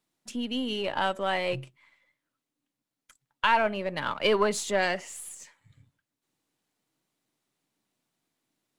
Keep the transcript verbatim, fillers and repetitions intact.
T V of like, I don't even know. It was just